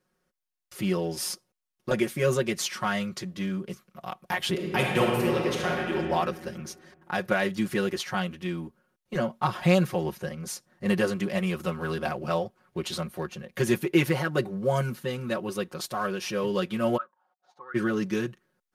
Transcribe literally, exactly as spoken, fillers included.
feels like it feels like it's trying to do. It, uh, actually, I don't feel like it's trying to do a lot of things. I but I do feel like it's trying to do, you know, a handful of things, and it doesn't do any of them really that well, which is unfortunate. Because if if it had like one thing that was like the star of the show, like, you know what, story's really good,